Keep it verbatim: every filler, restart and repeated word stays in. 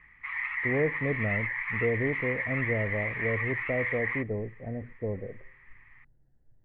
Towards midnight, their Reaper and Java were hit by torpedoes and exploded.